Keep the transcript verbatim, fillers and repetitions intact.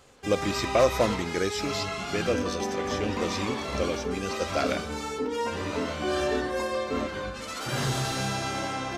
La principal font d'ingressos ve de les extraccions de zinc de les mines de Tara.